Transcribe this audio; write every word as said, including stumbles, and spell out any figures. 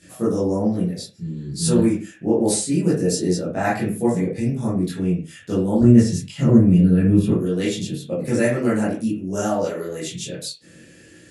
for the loneliness. Mm-hmm. So we, what we'll see with this is a back and forth, like a ping pong between the loneliness is killing me and then I move toward relationships, but because I haven't learned how to eat well at relationships,